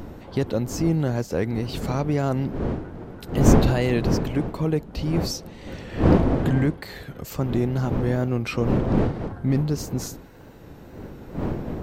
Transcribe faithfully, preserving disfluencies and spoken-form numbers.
Yet Unseen heißt eigentlich Fabian, ist Teil des Glück-Kollektivs. Glück, von denen haben wir ja nun schon mindestens